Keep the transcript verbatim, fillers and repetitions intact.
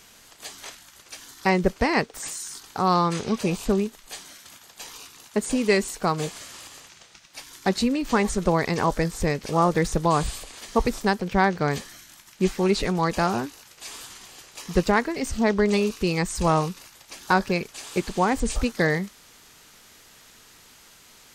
And the pets. Um, okay, so we... Let's see this comic. A Jimmy finds the door and opens it. Wow, there's a boss. Hope it's not a dragon. You foolish immortal. The dragon is hibernating as well. Okay, it was a speaker.